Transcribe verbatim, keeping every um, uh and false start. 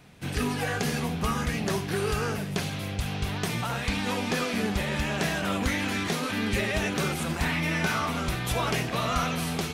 Do that little birdie no good. I ain't no millionaire and I really couldn't get it, 'cause I'm hanging on to twenty bucks.